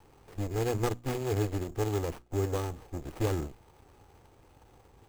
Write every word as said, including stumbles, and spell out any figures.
Jiménez Martín es el director de la Escuela Judicial.